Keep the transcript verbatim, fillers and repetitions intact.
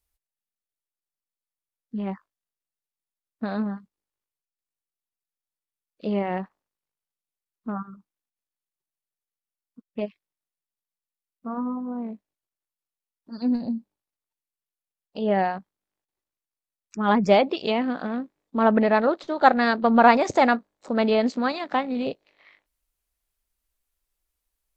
Iya. Heeh. Iya. Heeh. Oke. Oh. Mhm mhm. Iya. Malah jadi ya, heeh. Malah beneran lucu karena pemerannya stand up comedian semuanya kan, jadi